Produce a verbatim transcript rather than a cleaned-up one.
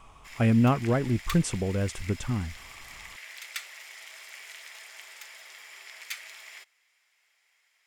I am not rightly principled as to the time.